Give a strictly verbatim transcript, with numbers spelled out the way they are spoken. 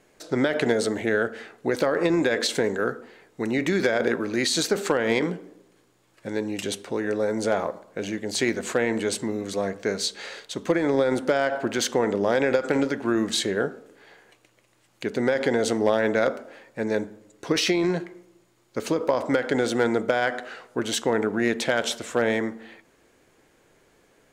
The mechanism here with our index finger, when you do that, it releases the frame, and then you just pull your lens out. As you can see, the frame just moves like this. So putting the lens back, we're just going to line it up into the grooves here, get the mechanism lined up, and then pushing the flip-off mechanism in the back, we're just going to reattach the frame.